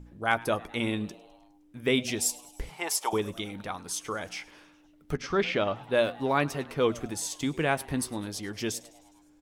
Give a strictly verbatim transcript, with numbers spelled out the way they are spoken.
wrapped up, and they just pissed away the game down the stretch. Patricia, the Lions head coach, with his stupid-ass pencil in his ear, just